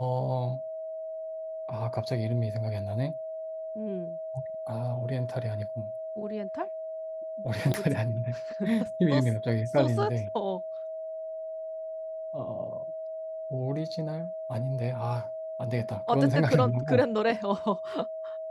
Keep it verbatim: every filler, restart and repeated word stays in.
어, 아, 갑자기 이름이 생각이 안 나네. 음, 아, 오리엔탈이 아니고, 오리엔탈? 오리엔탈이 뭐지? 아닌데. 팀 이름이 소스? 갑자기 소스? 헷갈리는데, 어, 어, 오리지널? 아닌데, 아, 안 되겠다. 그건 어쨌든 생각이 안 그런, 나고, 그런 노래. 어,